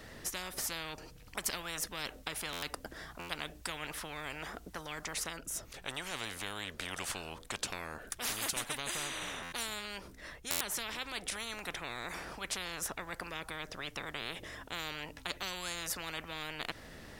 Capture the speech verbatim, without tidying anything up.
stuff, so it's always what I feel like I'm kind of going for in the larger sense. And you have a very beautiful guitar. Can you talk about that? Um, yeah, so I have my dream guitar, which is a Rickenbacker three thirty. Um, I always wanted one.